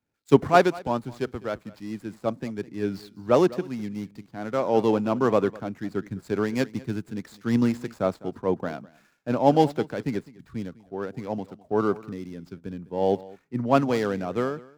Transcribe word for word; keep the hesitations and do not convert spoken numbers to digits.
So private sponsorship of refugees is something that is relatively unique to Canada, although a number of other countries are considering it because it's an extremely successful program. And almost, a, I think it's between a quarter, I think almost a quarter of Canadians have been involved in one way or another